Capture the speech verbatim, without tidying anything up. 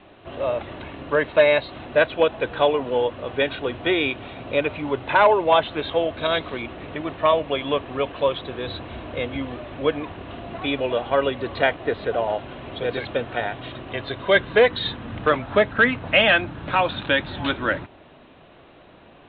uh, very fast. That's what the color will eventually be. And if you would power wash this whole concrete, it would probably look real close to this, and you wouldn't be able to hardly detect this at all, so that it's been patched. It's a quick fix from Quikrete and House Fix with Rick.